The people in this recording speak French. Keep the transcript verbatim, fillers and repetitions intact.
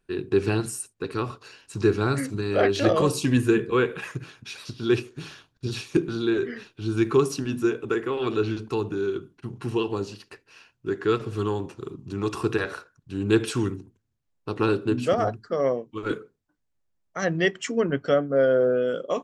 des, des Vans, d'accord? C'est des Vans, mais je les D'accord. customisais, ouais. Je les, je les, je les ai customisés, d'accord? En ajoutant des pou- pouvoirs magiques, d'accord? Venant de- d'une autre terre, du Neptune, la planète Neptune. D'accord. Ouais. Ah, Neptune, comme... euh,